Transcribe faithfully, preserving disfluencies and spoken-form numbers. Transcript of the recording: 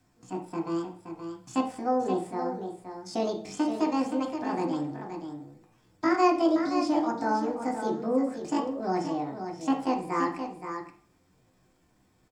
před sebe, před svou mysl, čili před sebe jsme k provedení. Pavel tedy píše o tom, co si Bůh předuložil, přece vzal